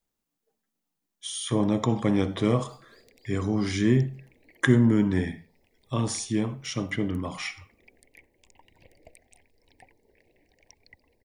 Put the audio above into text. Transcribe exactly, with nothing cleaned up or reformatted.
Son accompagnateur est Roger Quemener, ancien champion de marche.